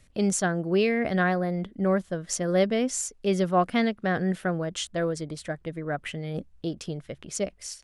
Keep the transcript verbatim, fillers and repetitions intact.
In Sanguir, an island north of Celebes, is a volcanic mountain from which there was a destructive eruption in eighteen fifty-six.